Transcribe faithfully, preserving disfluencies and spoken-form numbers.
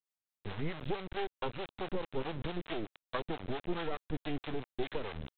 জীবজন্তু অসুস্থতার পদধ্বনিকে হয়তো গোপনে রাখতে চেয়েছিলেন এই কারণে।